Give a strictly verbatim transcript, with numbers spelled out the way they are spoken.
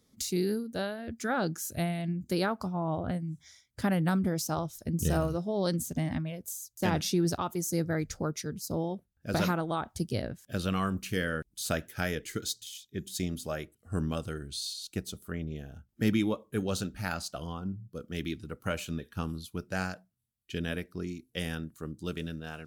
to the drugs and the alcohol and kind of numbed herself. And so yeah. the whole incident, I mean, it's sad. And she was obviously a very tortured soul, but a, had a lot to give. As an armchair psychiatrist, it seems like her mother's schizophrenia, maybe what it wasn't passed on, but maybe the depression that comes with that genetically and from living in that